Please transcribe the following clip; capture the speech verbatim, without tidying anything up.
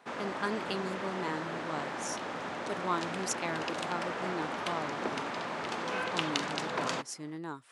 An unamiable man he was, but one whose error would probably not fall upon, if only he were gone soon enough.